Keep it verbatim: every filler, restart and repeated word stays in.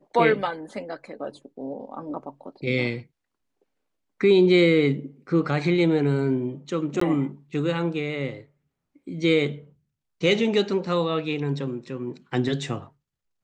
예, 벌만 생각해가지고 안 가봤거든요. 예. 그 이제 그 가시려면은 좀, 네. 좀 저거 한 게 이제 대중교통 타고 가기에는 좀, 좀 안 좋죠.